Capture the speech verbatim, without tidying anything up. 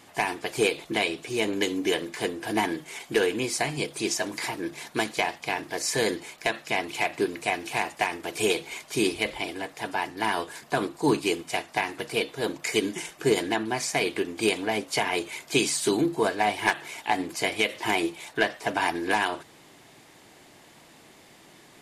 ต่างประเทศได้เพียงหนึ่งเดือนครึ่งเท่านั้นโดยมีสาเหตุที่สำคัญมาจากการเผชิญกับการขาดดุลการค้าต่างประเทศที่เฮ็ดให้รัฐบาลลาวต้องกู้ยืมจากต่างประเทศเพิ่มขึ้นเพื่อนำมาใช้ดุลเดียงรายจ่ายที่สูงกว่ารายรับอันจะเฮ็ดให้รัฐบาลลาว